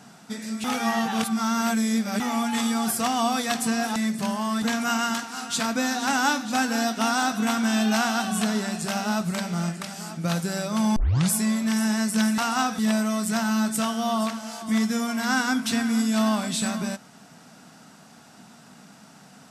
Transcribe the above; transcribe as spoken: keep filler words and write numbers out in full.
باز مری و جونی و سایت ای پای من شب اول قبرم لحظه جبر من بده اون سینه زنی یه روزت آقا میدونم که میای شب